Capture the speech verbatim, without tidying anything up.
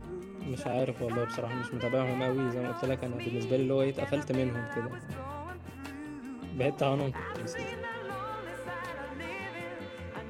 مش عارف والله بصراحة، مش متابعهم قوي زي ما قلت لك. انا بالنسبة لي اللي هو ايه اتقفلت منهم كده، بعدت عنهم.